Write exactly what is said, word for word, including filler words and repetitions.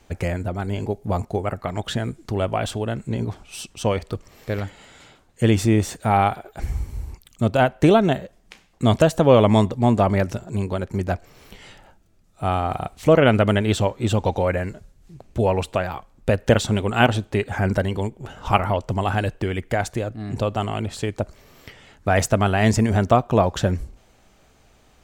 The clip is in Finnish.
jälkeen tämä niin kuin Vancouver Canucksien tulevaisuuden niin kuin soihtu. Kyllä. Eli siis ää, no tämä tilanne, no tästä voi olla monta, montaa mieltä, niin kuin, että mitä ää, Floridan tämmöinen iso, isokokoinen puolustaja Pettersson niin kuin ärsytti häntä niin kuin harhauttamalla hänet tyylikkäästi ja mm. tota noin, siitä väistämällä ensin yhden taklauksen